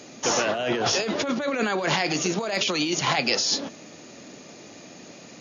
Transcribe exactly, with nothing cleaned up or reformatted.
Haggis. Uh, people don't know what haggis is. What actually is haggis?